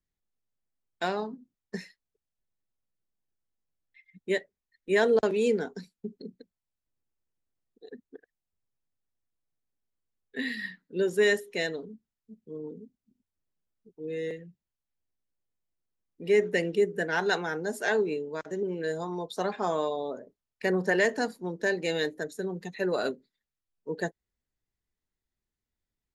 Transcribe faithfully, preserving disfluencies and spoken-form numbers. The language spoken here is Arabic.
اه. ي- يلا بينا. لزاز كانوا. مم. وجدا جدا علق مع الناس قوي، وبعدين هم بصراحة كانوا ثلاثة في منتهى الجمال، تمثيلهم كان حلو قوي. وكانت